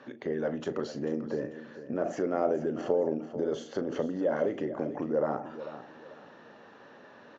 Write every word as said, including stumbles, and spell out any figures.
che è la vicepresidente nazionale del Forum delle associazioni familiari, che concluderà